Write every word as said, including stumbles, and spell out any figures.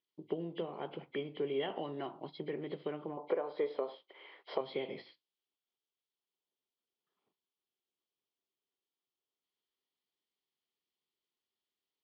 punto a tu espiritualidad o no, o simplemente fueron como procesos sociales.